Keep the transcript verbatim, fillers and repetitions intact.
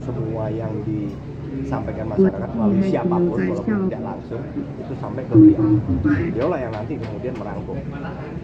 Semua yang disampaikan masyarakat melalui siapapun walaupun tidak langsung itu sampai ke beliau. Beliau lah yang nanti kemudian merangkum.